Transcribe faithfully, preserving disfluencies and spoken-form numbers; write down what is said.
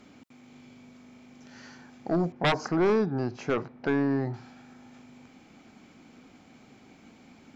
У последней черты.